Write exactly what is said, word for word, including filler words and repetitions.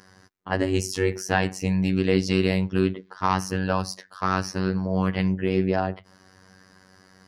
Other historic sites in the village area include Castle Lost, Castle Moat and Graveyard.